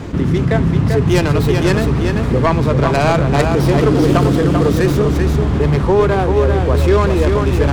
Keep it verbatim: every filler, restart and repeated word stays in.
se tiene o no se tiene, los vamos a trasladar a este centro porque estamos en un proceso de mejora, de adecuación y de acondicionamiento.